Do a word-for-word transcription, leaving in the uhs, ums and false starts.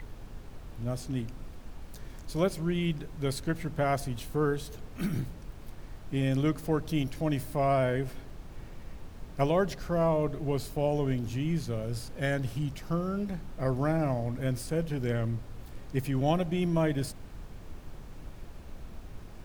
And that's neat. So let's read the scripture passage first. In Luke fourteen twenty-five, a large crowd was following Jesus, and he turned around and said to them, "If you want to be my disciples,